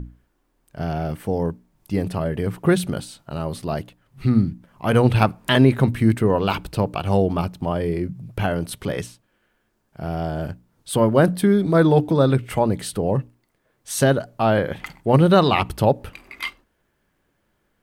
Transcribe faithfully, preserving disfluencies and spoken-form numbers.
uh, for the entirety of Christmas. And I was like, hmm, I don't have any computer or laptop at home at my parents' place. Uh, so I went to my local electronics store, said I wanted a laptop,